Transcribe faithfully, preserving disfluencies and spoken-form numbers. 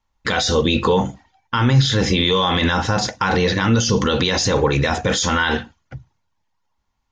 Caso Vico, Amex recibió amenazas arriesgando su propia seguridad personal.